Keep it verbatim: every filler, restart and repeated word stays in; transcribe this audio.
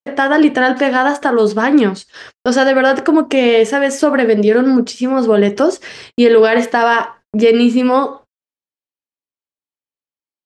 Estaba literal pegada hasta los baños. O sea, de verdad como que esa vez sobrevendieron muchísimos boletos y el lugar estaba llenísimo.